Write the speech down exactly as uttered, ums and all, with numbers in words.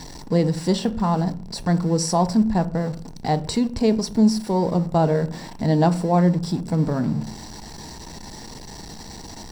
Lay the fish upon it, sprinkle with salt and pepper, add two tablespoonfuls of butter and enough water to keep from burning.